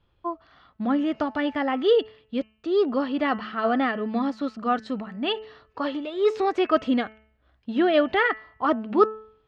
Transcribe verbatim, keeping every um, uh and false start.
मैले तपाईँका लागि यति गहिरा भावनाहरू महसुस गर्छु भन्ने कहिल्यै सोचेको थिइनँ। यो एउटा अद्भुत